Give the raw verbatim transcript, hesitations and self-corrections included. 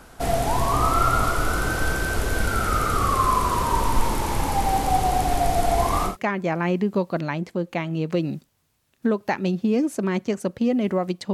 ការិយាល័យឬក៏កន្លែងធ្វើការងារវិញលោកតាមេងហៀងសមាជិកសភានៃរដ្ឋវិ